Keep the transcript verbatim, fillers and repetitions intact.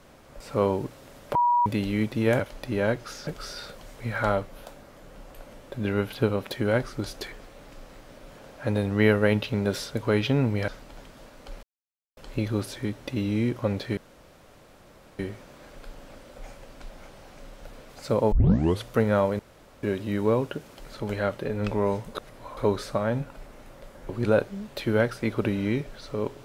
So du df dx, we have the derivative of two x is two. And then rearranging this equation, we have equals to du onto two. So let's bring out into the u world. So we have the integral cosine. We let two x equal to u, so